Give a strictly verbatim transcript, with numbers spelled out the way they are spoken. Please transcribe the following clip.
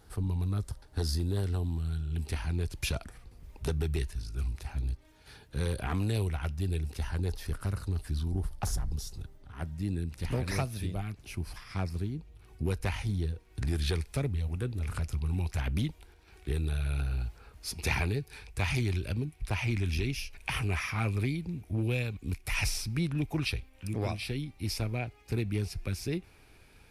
فما مناطق هزينا لهم الامتحانات بشعر دبابات هزنا لهم امتحانات. آه عملنا ولا عدينا الامتحانات في قرقنا في ظروف اصعب منا. عدينا الامتحانات في بعض شوف حاضرين. وتحيه لرجال التربيه ولادنا لخاطر بالمو تعبين لان امتحانات. تحيه للامن، تحيه للجيش، احنا حاضرين ومتحسبين لكل شيء لكل شيء. اي سافا تري بيان سي باسي.